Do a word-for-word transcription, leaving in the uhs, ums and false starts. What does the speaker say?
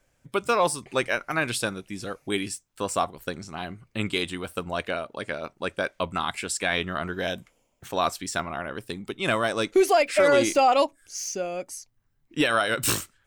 But that also, like, and I understand that these are weighty philosophical things, and I'm engaging with them like a like a like that obnoxious guy in your undergrad philosophy seminar and everything. But you know, right? Like, who's like surely... Aristotle sucks. Yeah, right. right.